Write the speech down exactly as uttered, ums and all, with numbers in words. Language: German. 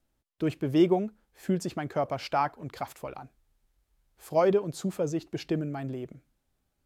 Durch Bewegung fühlt sich mein Körper stark und kraftvoll an. Freude und Zuversicht bestimmen mein Leben.